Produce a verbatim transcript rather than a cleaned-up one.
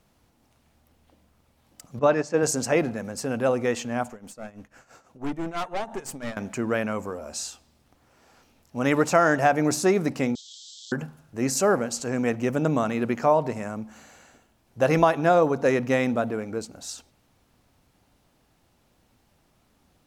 But his citizens hated him and sent a delegation after him, saying, "We do not want this man to reign over us." When he returned, having received the king's word, these servants to whom he had given the money to be called to him, that he might know what they had gained by doing business.